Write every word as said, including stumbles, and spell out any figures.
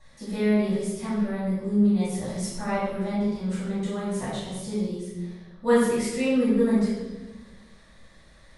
severity of his temper and the gloominess of his pride prevented him from enjoying such festivities, was extremely willing to